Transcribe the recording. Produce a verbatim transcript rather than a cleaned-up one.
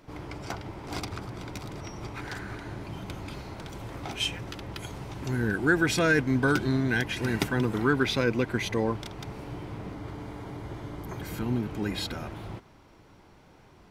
We're at Riverside and Burton, actually in front of the Riverside liquor store. We're filming a police stop.